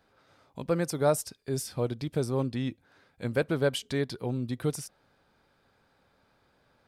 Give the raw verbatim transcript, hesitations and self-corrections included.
Und bei mir zu Gast ist heute die Person, die im Wettbewerb steht um die kürzeste